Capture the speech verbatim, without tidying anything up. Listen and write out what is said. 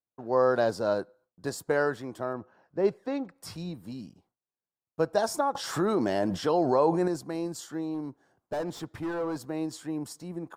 word as a disparaging term, they think T V. But that's not true, man. Joe Rogan is mainstream. Ben Shapiro is mainstream. Stephen